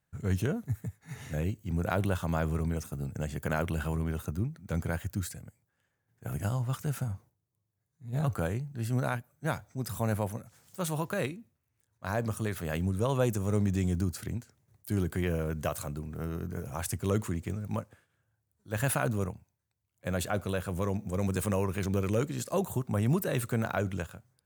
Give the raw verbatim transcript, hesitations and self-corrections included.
Weet je? Nee, je moet uitleggen aan mij waarom je dat gaat doen. En als je kan uitleggen waarom je dat gaat doen, dan krijg je toestemming. Dan dacht ik, oh, wacht even. Ja. Oké, okay, dus je moet eigenlijk... Ja, ik moet er gewoon even over... Het was wel oké. Okay, maar hij heeft me geleerd van... Ja, je moet wel weten waarom je dingen doet, vriend. Tuurlijk kun je dat gaan doen. Uh, hartstikke leuk voor die kinderen. Maar leg even uit waarom. En als je uit kan leggen waarom, waarom het even nodig is... omdat het leuk is, is het ook goed. Maar je moet even kunnen uitleggen